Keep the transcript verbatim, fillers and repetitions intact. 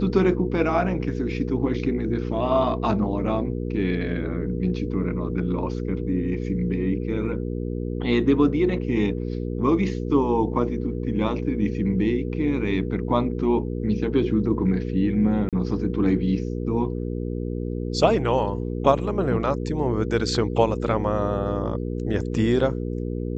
potuto recuperare, anche se è uscito qualche mese fa, Anora, che è il vincitore, no, dell'Oscar di Sim Baker. E devo dire che avevo visto quasi tutti gli altri di Sim Baker e per quanto mi sia piaciuto come film, non so se tu l'hai visto. Sai, no, parlamene un attimo, vedere se un po' la trama mi attira.